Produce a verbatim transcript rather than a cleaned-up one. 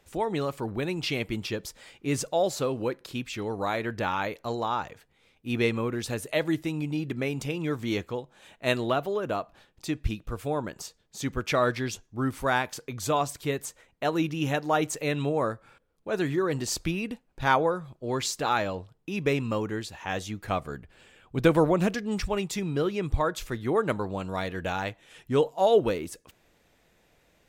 Formula for winning championships is also what keeps your ride or die alive. eBay Motors has everything you need to maintain your vehicle and level it up to peak performance. Superchargers, roof racks, exhaust kits, L E D headlights, and more. Whether you're into speed, power, or style, eBay Motors has you covered. With over one hundred twenty-two million parts for your number one ride or die, you'll always